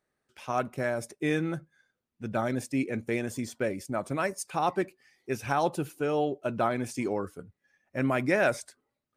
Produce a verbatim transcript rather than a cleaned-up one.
podcast in the dynasty and fantasy space. Now, tonight's topic is how to fill a dynasty orphan. And my guest